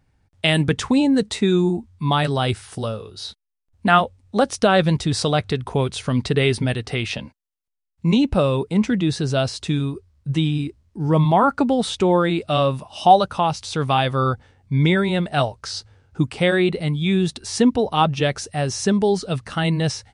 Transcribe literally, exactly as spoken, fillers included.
And between the two, my life flows. Now, let's dive into selected quotes from today's meditation. Nepo introduces us to the remarkable story of Holocaust survivor Miriam Elkes, who carried and used simple objects as symbols of kindness